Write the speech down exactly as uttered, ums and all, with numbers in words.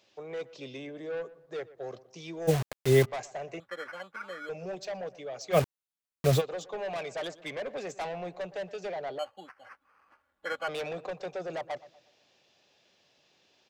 un equilibrio deportivo eh, bastante interesante y me dio mucha motivación. Nosotros como Manizales, primero pues estamos muy contentos de ganar la justa, pero también muy contentos de la parte